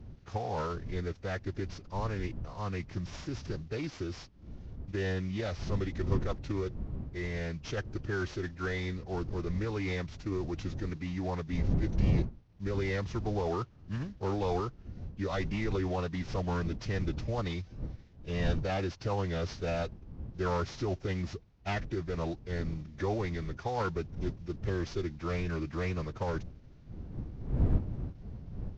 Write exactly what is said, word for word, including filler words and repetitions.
car, and in fact, if it's on a on a consistent basis, then yes, somebody can hook up to it and check the parasitic drain or, or the milliamps to it, which is going to be, you want to be fifty milliamps or below, mm-hmm. or lower. You ideally want to be somewhere in the ten to twenty, and that is telling us that there are still things active and, uh, and going in the car, but the, the parasitic drain or the drain on the car